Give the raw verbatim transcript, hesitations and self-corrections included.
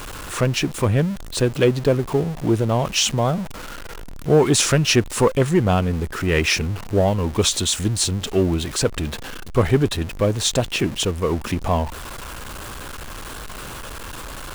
friendship for him?" said Lady Delacour, with an arch smile. "Or is friendship for every man in the creation, Juan Augustus Vincent always excepted, prohibited by the statutes of Oakley Park?"